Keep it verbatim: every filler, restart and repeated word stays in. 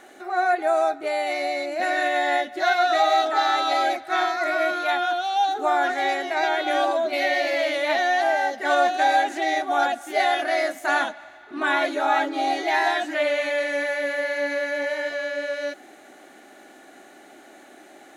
Сердце мое не лежит.